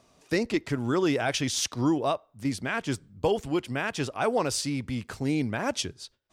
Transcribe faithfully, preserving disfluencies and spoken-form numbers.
think it could really actually screw up these matches, both which matches I want to see be clean matches.